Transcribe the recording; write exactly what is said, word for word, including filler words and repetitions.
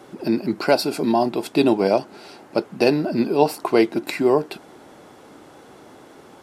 an impressive amount of dinnerware, but then an earthquake occurred